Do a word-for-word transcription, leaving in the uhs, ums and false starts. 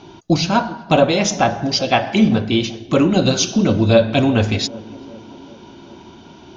Ho sap per haver estat mossegat ell mateix per una desconeguda en una festa.